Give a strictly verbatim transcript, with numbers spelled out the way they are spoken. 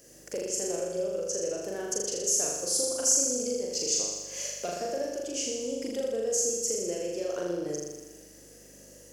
který se narodil v roce devatenáct set šedesát osm, asi nikdy nepřišlo. Pachatele totiž nikdo ve vesnici neviděl ani ne.